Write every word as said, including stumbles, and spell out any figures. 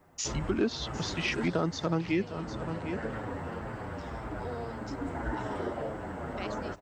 flexibel ist, was die Spieleranzahl angeht, Anzahl angeht. Und weiß nicht,